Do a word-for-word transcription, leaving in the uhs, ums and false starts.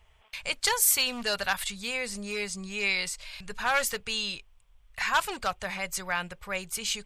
It does seem, though, that after years and years and years, the powers that be haven't got their heads around the parade's issue.